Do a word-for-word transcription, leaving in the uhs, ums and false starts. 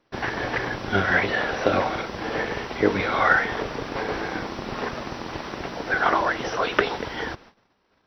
Alright, so here we are. They're not already sleeping.